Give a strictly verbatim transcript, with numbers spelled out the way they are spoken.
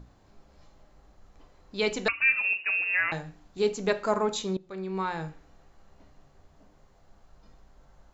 Я тебя... Я тебя, короче, не понимаю.